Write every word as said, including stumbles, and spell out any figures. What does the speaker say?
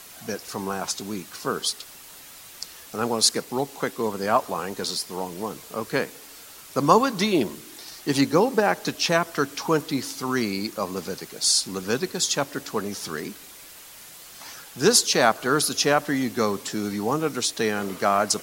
bit from last week first. And I'm going to skip real quick over the outline because it's the wrong one. Okay. The Moedim. If you go back to chapter twenty-three of Leviticus, Leviticus chapter twenty-three, this chapter is the chapter you go to if you want to understand God's